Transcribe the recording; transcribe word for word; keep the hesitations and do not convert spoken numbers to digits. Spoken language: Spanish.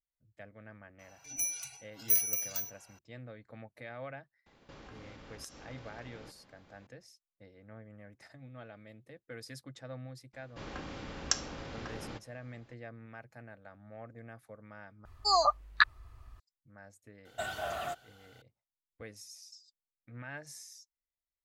de alguna manera, eh, y eso es lo que van transmitiendo. Y como que ahora, eh, pues hay varios cantantes, eh, no me viene ahorita uno a la mente, pero sí he escuchado música donde, donde sinceramente ya marcan al amor de una forma más, más de, eh, pues, más